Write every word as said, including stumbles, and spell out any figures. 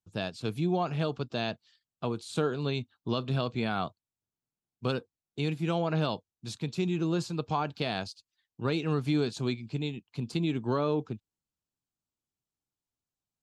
with that. So if you want help with that, I would certainly love to help you out. But even if you don't want to help, just continue to listen to the podcast, rate and review it so we can continue, continue to grow,